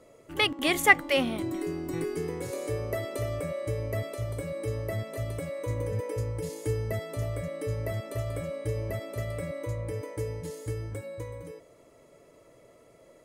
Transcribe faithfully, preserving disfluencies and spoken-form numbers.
पे गिर सकते हैं।